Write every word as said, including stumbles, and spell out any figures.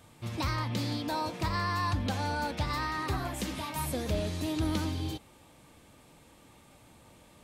何もかもがそれでも